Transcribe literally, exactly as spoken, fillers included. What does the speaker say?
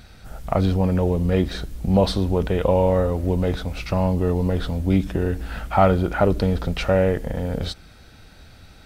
I just want to know what makes muscles what they are, what makes them stronger, what makes them weaker, how does it, how do things contract, and it's